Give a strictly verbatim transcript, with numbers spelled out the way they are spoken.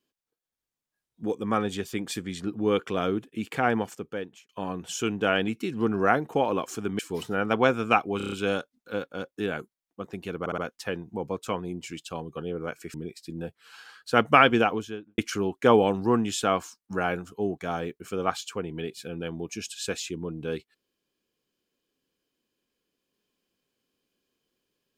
what the manager thinks of his workload. He came off the bench on Sunday and he did run around quite a lot for the midfield. Now, whether that was, a, a, a, you know, I think he had about, about ten, well, by the time the injuries time had gone, he had about fifty minutes, didn't he? So maybe that was a literal, go on, run yourself round all game for the last twenty minutes and then we'll just assess you Monday.